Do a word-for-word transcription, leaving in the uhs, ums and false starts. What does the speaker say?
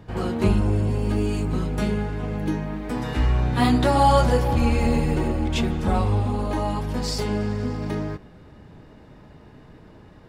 Will be, will be, and all the future prophecies.